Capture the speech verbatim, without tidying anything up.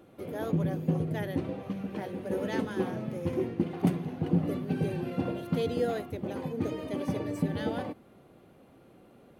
Por adjudicar al, al programa de, de, del Ministerio este plan juntos que usted recién mencionaba.